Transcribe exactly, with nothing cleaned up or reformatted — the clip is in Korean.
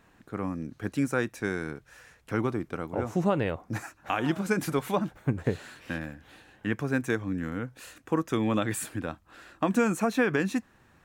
그런 베팅 사이트 결과도 있더라고요. 어, 후하네요. 아, 일 퍼센트도 후한. 네. 네. 일 퍼센트의 확률. 포르투 응원하겠습니다. 아무튼 사실 맨시티